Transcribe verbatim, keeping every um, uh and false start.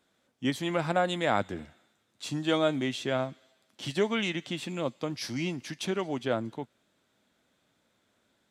예수님을 하나님의 아들, 진정한 메시아, 기적을 일으키시는 어떤 주인, 주체로 보지 않고